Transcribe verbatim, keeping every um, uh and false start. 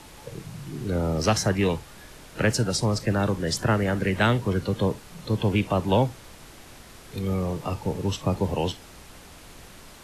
zasadil predseda Slovenskej národnej strany Andrej Danko, že toto, toto vypadlo ako Rusko ako hrozba.